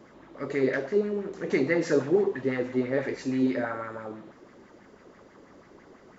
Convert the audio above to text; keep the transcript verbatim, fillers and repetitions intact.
Okay, I think okay there is a book. They have they have actually uh